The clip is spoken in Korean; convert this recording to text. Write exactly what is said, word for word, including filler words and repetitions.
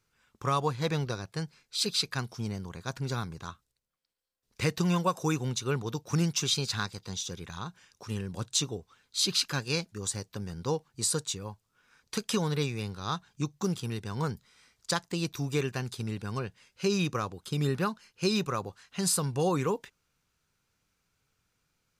브라보 해병대 같은 씩씩한 군인의 노래가 등장합니다. 대통령과 고위공직을 모두 군인 출신이 장악했던 시절이라 군인을 멋지고 씩씩하게 묘사했던 면도 있었지요. 특히 오늘의 유행가 육군 기밀병은 짝대기 두 개를 단 기밀병을 헤이 브라보 기밀병 헤이 브라보 핸섬 보이로